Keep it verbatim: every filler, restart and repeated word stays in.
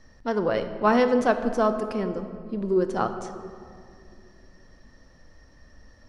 By the way, why haven't I put out the candle? He blew it out.